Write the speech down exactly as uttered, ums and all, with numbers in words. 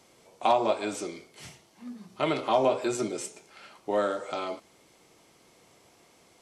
Allahism. I'm an Allahismist, where um,